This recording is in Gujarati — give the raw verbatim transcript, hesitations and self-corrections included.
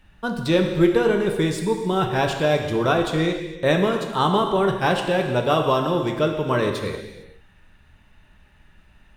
જેમ ટ્વિટર અને ફેસબુકમાં હેશટેગ જોડાય છે એમ જ આમાં પણ હેશટેગ લગાવવાનો વિકલ્પ મળે છે.